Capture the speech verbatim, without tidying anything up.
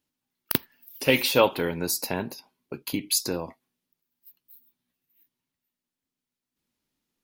Take shelter in this tent, but keep still.